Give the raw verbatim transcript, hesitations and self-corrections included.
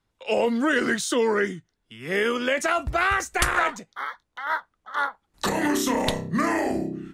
I'm really sorry. You little bastard! Commissar, no!